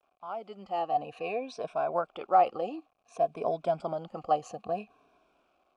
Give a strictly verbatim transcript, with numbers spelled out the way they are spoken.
"I didn't have any fears if I worked it rightly," said the old gentleman complacently.